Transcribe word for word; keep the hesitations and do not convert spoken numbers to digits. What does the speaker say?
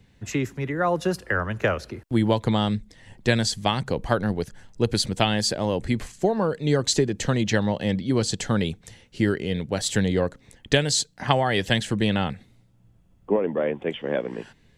Chief Meteorologist Aaron Minkowski. We welcome on Dennis Vacco, partner with Lippis Mathias, L L P, former New York State Attorney General and U S Attorney here in Western New York. Dennis, how are you? Thanks for being on. Good morning, Brian. Thanks for having me.